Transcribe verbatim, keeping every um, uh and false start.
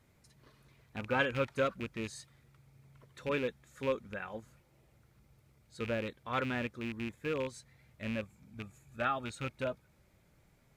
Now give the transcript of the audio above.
I've got it hooked up with this toilet float valve so that it automatically refills, and the, the valve is hooked up